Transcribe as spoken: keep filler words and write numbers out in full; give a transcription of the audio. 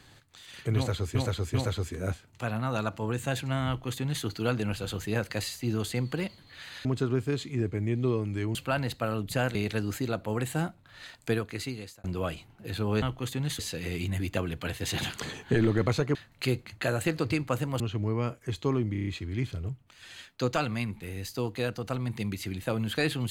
en no, esta, soci- no, esta, soci- no, esta sociedad. Para nada, la pobreza es una cuestión estructural de nuestra sociedad que ha existido siempre. Muchas veces, y dependiendo de donde... Un... planes para luchar y reducir la pobreza, pero que sigue estando ahí. Eso es una cuestión es, eh, inevitable, parece ser. Eh, lo que pasa que... Que cada cierto tiempo hacemos... No se mueva, esto lo invisibiliza, ¿no? Totalmente, esto queda totalmente invisibilizado. En Euskadi es un